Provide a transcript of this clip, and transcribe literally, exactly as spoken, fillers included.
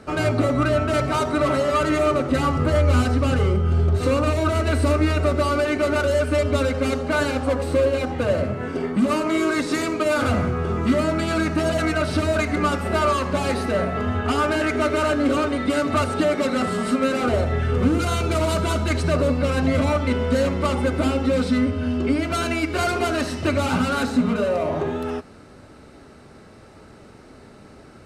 国連で核の平和利用のキャンペーンが始まり、その裏でソビエトとアメリカが冷戦下で核開発を競い合って、読売新聞、読売テレビの勝力松太郎を介してアメリカから日本に原発計画が進められ、ウランが渡ってきたとこから日本に原発で誕生し、今に至るまで知ってから話してくれよ。